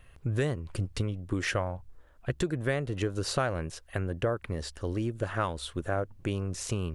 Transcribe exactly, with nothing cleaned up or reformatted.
"Then," continued Beauchamp, "I took advantage of the silence and the darkness to leave the house without being seen.